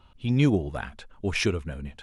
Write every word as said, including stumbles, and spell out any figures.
He knew all that, or should have known it.